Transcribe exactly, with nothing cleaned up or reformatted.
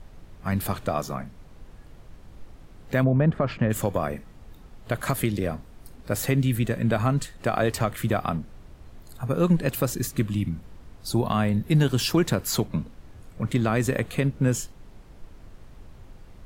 Einfach da sein. Der Moment war schnell vorbei. Der Kaffee leer, das Handy wieder in der Hand, der Alltag wieder an. Aber irgendetwas ist geblieben. So ein inneres Schulterzucken und die leise Erkenntnis,